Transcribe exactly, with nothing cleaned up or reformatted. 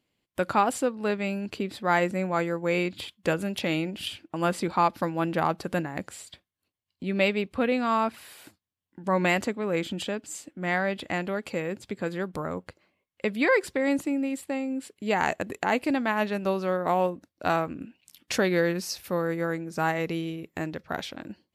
The cost of living keeps rising while your wage doesn't change unless you hop from one job to the next. You may be putting off romantic relationships, marriage, and or kids because you're broke. If you're experiencing these things, yeah, I can imagine those are all um, triggers for your anxiety and depression.